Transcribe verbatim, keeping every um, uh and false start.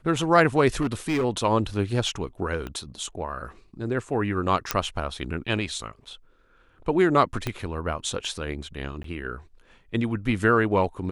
There's a right-of-way through the fields onto the Yestwick roads in the squire, and therefore you are not trespassing in any sense. But we are not particular about such things down here, and you would be very welcome